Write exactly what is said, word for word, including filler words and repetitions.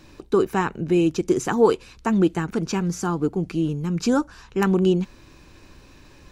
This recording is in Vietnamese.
Tội phạm về trật tự xã hội tăng mười tám phần trăm so với cùng kỳ năm trước là một nghìn